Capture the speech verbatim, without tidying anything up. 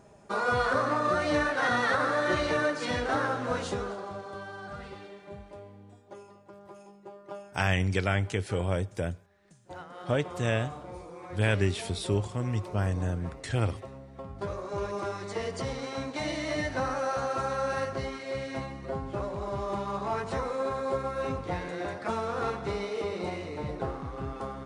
Ein Gedanke für heute. Heute werde ich versuchen, mit meinem Körper